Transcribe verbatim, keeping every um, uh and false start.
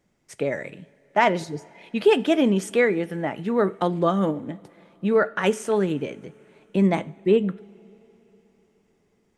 Scary. That is just, you can't get any scarier than that. You are alone. You are isolated in that big